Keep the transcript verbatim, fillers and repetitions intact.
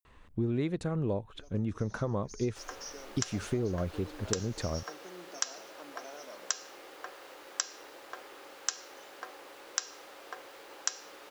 We'll leave it unlocked and you can come up if, if you feel like it at any time.